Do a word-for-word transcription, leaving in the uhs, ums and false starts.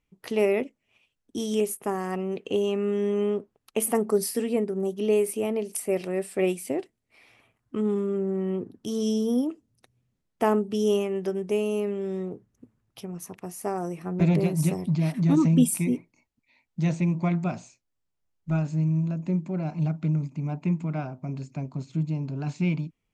Claire y están, em, están construyendo una iglesia en el Cerro de Fraser. Mm, y también donde, mm, ¿qué más ha pasado? Déjame Pero ya, ya, pensar. ya, ya sé Mm, en visi- qué, ya sé en cuál vas. Vas en la temporada, en la penúltima temporada, cuando están construyendo la serie.